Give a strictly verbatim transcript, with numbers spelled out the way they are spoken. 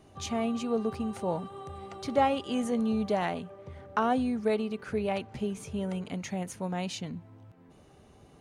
change you are looking for. Today is a new day. Are you ready to create peace, healing, and transformation?